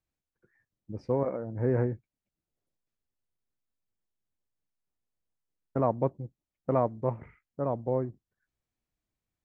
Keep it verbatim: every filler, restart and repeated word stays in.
بس هو يعني هي هي العب بطن، العب ظهر، العب باي.